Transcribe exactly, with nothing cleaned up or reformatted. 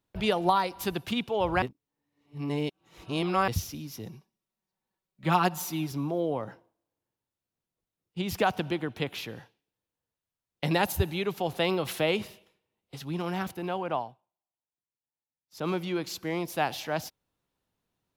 be a light to the people around. In the Imni season, God sees more. He's got the bigger picture. And that's the beautiful thing of faith, is we don't have to know it all. Some of you experience that stress.